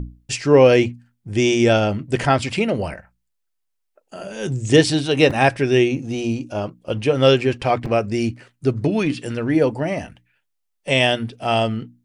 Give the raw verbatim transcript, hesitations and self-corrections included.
destroy the um, the concertina wire. Uh, this is again after the the um, another just talked about the the buoys in the Rio Grande, and um,